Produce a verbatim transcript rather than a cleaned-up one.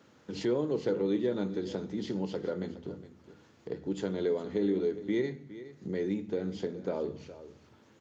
o se arrodillan ante el Santísimo Sacramento, escuchan el Evangelio de pie, meditan sentados.